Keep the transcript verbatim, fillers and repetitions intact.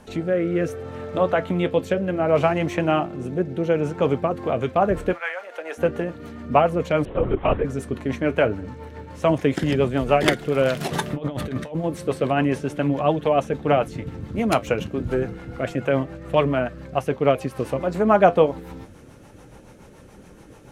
I jest no, takim niepotrzebnym narażaniem się na zbyt duże ryzyko wypadku, a wypadek w tym rejonie to niestety bardzo często wypadek ze skutkiem śmiertelnym. Są w tej chwili rozwiązania, które mogą w tym pomóc, stosowanie systemu autoasekuracji. Nie ma przeszkód, by właśnie tę formę asekuracji stosować. Wymaga to